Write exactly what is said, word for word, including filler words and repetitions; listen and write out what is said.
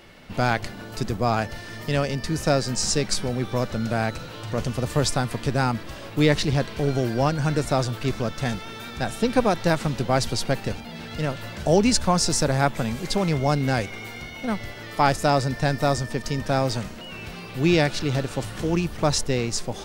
back to Dubai. You know, in two thousand six, when we brought them back, brought them for the first time for Qidam, we actually had over one hundred thousand people attend. Now, think about that from Dubai's perspective. You know, all these concerts that are happening, it's only one night. You know, five thousand, ten thousand, fifteen thousand. We actually had it for forty plus days for